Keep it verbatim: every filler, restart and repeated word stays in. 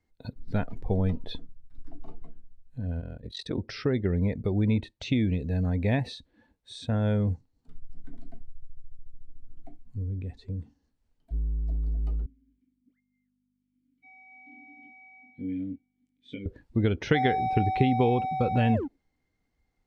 at that point. Uh, it's still triggering it, but we need to tune it then, I guess. So what are we getting? Here we are. So we've got to trigger it through the keyboard, but then